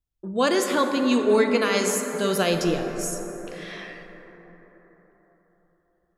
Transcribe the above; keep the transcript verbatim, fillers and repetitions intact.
What is helping you organize those ideas?